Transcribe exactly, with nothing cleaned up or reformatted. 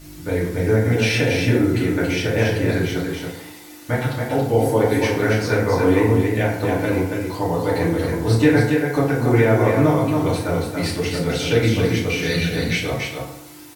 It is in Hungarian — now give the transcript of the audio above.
Például nekem se jövőképes, se elképzelés. Meg abban a fajta iskolarendszerben, ahol én jártam, elég hamar bekerültem. Az gyerek kategóriában, na, aztán biztos nem lesz segít, biztos, hogy én is